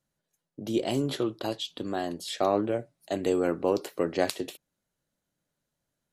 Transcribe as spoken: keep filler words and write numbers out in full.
The angel touched the man's shoulder, and they were both projected.